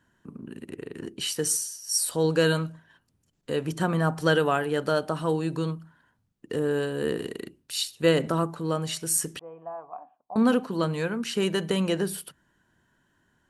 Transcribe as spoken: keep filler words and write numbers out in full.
E, işte Solgar'ın e, vitamin hapları var ya da daha uygun e, ş- ve daha kullanışlı spreyler var. Onları kullanıyorum. Şeyde dengede tutup